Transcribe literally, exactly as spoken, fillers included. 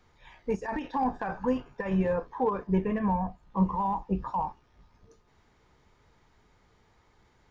Les habitants fabriquent d'ailleurs pour l'événement un grand écran.